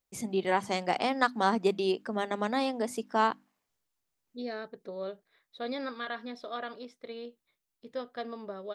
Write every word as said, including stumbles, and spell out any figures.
sendiri rasanya nggak enak, malah jadi ke mana-mana ya nggak sih, Kak? Iya, betul. Soalnya ne marahnya seorang istri, itu akan membawa